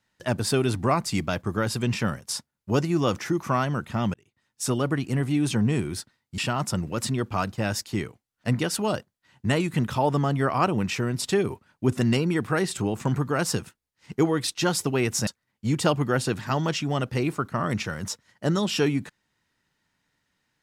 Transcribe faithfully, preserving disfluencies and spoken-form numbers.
Episode is brought to you by Progressive Insurance. Whether you love true crime or comedy, celebrity interviews or news, shots on what's in your podcast queue. And guess what? Now you can call them on your auto insurance too with the Name Your Price tool from Progressive. It works just the way it sounds. You tell Progressive how much you want to pay for car insurance, and they'll show you.